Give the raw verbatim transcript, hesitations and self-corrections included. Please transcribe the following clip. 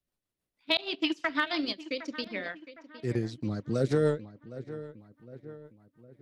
Hey, thanks for having me. It's great to be here. It is my pleasure. My pleasure. My pleasure. My pleasure.